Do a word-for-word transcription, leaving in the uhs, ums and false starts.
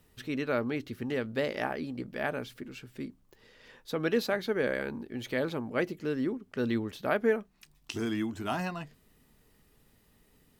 Måske det, der mest definerer, hvad er egentlig hverdagsfilosofi. Så med det sagt, så vil jeg ønske jer alle sammen rigtig glædelig jul. Glædelig jul til dig, Peter. Glædelig jul til dig, Henrik.